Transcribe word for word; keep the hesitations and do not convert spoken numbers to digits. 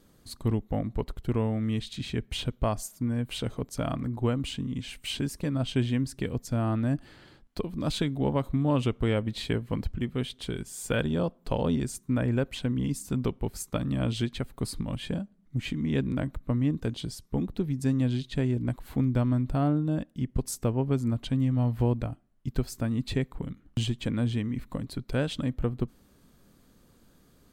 skorupą, pod którą mieści się przepastny wszechocean, głębszy niż wszystkie nasze ziemskie oceany, to w naszych głowach może pojawić się wątpliwość, czy serio to jest najlepsze miejsce do powstania życia w kosmosie? Musimy jednak pamiętać, że z punktu widzenia życia jednak fundamentalne i podstawowe znaczenie ma woda i to w stanie ciekłym. Życie na Ziemi w końcu też najprawdopodobniej